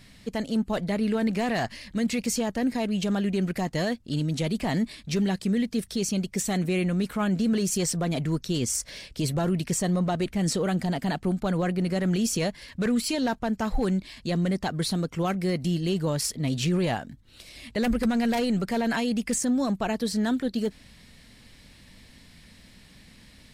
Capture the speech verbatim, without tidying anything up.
import dari luar negara. Menteri Kesihatan Khairy Jamaluddin berkata ini menjadikan jumlah kumulatif kes yang dikesan varian Omicron di Malaysia sebanyak dua kes. Kes baru dikesan membabitkan seorang kanak-kanak perempuan warga negara Malaysia berusia lapan tahun yang menetap bersama keluarga di Lagos, Nigeria. Dalam perkembangan lain, bekalan air di kesemua empat ratus enam puluh tiga